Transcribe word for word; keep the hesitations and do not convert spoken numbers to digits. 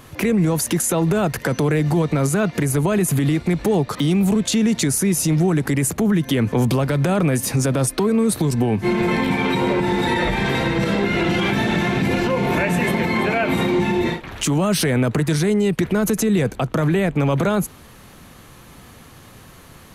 кремлевских солдат, которые год назад призывались в элитный полк. Им вручили часы с символикой республики в благодарность за достойную службу. Чувашия на протяжении пятнадцати лет отправляет новобранцев